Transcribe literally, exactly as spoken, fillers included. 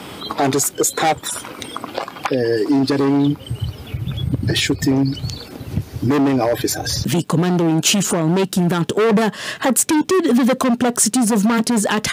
and start uh, injuring, uh, shooting, maiming our officers. The Commander-in-Chief, while making that order, had stated that the complexities of matters at